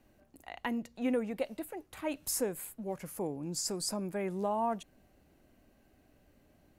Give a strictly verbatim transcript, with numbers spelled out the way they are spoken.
And, you know, you get different types of water phones, so some very large